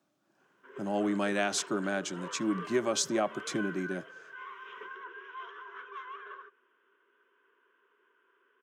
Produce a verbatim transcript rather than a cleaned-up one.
than all we might ask or imagine, that you would give us the opportunity to